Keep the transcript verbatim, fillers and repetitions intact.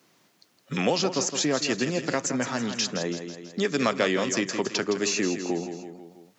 Może to sprzyjać jedynie pracy mechanicznej, nie wymagającej twórczego wysiłku.